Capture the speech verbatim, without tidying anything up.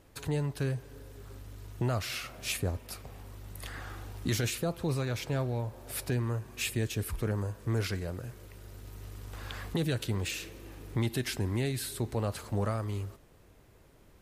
dotknięty nasz świat i że światło zajaśniało w tym świecie, w którym my żyjemy. Nie w jakimś mitycznym miejscu ponad chmurami,